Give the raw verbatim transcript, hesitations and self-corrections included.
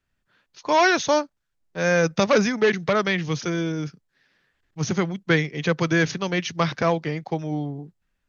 Ficou, olha só, é, tá vazio mesmo, parabéns, você, você foi muito bem. A gente vai poder finalmente marcar alguém como